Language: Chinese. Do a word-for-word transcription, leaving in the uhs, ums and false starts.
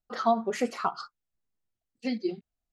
汤不是茶，是饮。